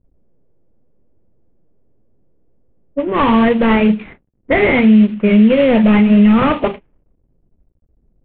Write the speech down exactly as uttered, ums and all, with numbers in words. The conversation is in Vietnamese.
Đúng rồi, bài rất là kiểu như là bài này nó có